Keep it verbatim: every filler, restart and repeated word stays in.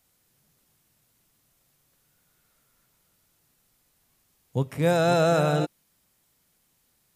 وكان